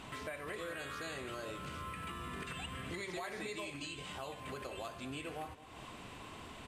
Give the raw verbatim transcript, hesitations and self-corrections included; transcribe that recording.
better it. You know what I'm saying? Like, you mean why do people do you need help with a what? Do you need a what?